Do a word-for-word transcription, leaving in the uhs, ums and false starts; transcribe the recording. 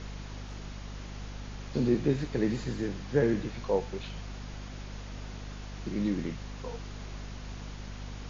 So basically, this is a very difficult question. Really, really difficult.